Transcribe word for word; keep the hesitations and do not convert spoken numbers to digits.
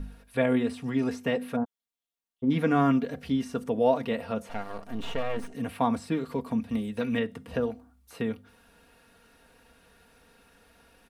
various real estate firms. He even owned a piece of the Watergate Hotel and shares in a pharmaceutical company that made the pill too.